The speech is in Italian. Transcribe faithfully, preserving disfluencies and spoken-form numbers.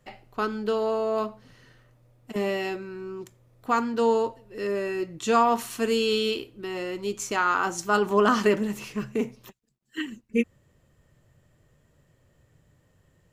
quando ehm, quando eh, Joffrey eh, inizia a svalvolare praticamente.